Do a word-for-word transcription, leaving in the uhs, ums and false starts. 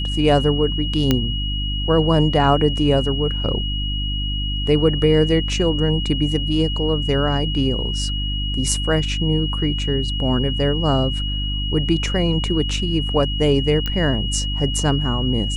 the other would redeem. Where one doubted, the other would hope. They would bear their children to be the vehicle of their ideals. These fresh new creatures, born of their love, would be trained to achieve what they, their parents, had somehow missed.